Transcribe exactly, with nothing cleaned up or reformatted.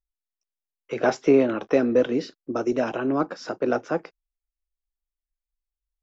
Hegaztien artean, berriz, badira arranoak, zapelatzak...